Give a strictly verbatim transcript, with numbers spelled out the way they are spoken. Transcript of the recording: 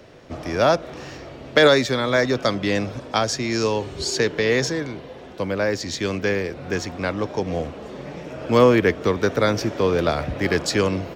Entidad, pero adicional a ello también ha sido C P S. Tomé la decisión de designarlo como nuevo director de tránsito de la dirección